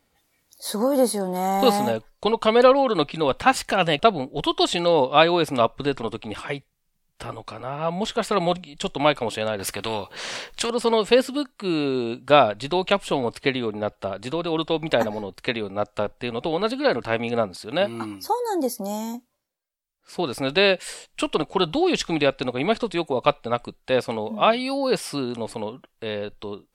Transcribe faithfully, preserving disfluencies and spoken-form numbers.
すごいですよね。そうですね。このカメラロールの機能は確かね、多分一昨年の iOS のアップデートの時に入ったのかな。もしかしたらもうちょっと前かもしれないですけど、ちょうどその Facebook が自動キャプションをつけるようになった、自動でオルトみたいなものをつけるようになったっていうのと同じぐらいのタイミングなんですよね。うん、あ、そうなんですね。そうですね。で、ちょっとね、これどういう仕組みでやってるのか今一つよく分かってなくって、その iOS のその、えっと、